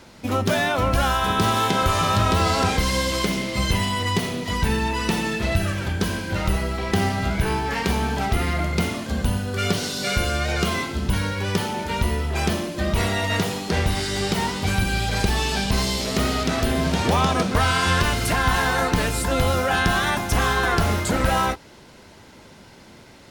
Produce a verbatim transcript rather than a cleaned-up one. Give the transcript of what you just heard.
Jingle bell rock. What a bright time, it's the right time to rock.